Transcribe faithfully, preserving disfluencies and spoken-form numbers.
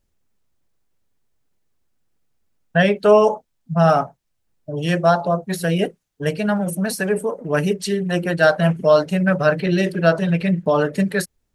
नहीं तो, हाँ, ये बात तो आपकी सही है। लेकिन हम उसमें सिर्फ वही चीज लेके जाते हैं, पॉलिथीन में भर के लेके जाते हैं, लेकिन पॉलिथीन के